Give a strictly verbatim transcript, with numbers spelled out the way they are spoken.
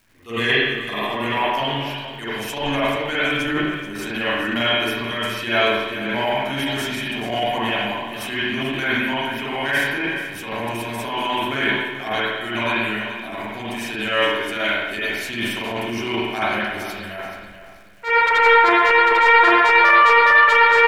Donné à la première entente et ressemble à la promesse de Dieu, le Seigneur lui-même est notre officiel, et les morts en Christ ressusciteront premièrement. Ensuite, nous, les vivants qui serons restés, serons tous ensemble enlevés avec eux dans les nuées, à la rencontre du Seigneur des airs, et ainsi nous serons toujours avec le Seigneur.